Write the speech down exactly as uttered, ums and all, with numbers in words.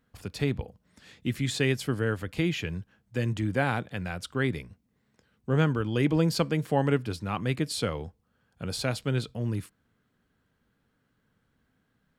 off the table. If you say it's for verification, then do that, and that's grading. Remember, labeling something formative does not make it so. An assessment is only